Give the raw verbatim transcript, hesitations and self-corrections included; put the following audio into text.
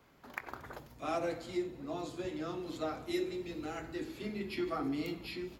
para que nós venhamos a eliminar definitivamente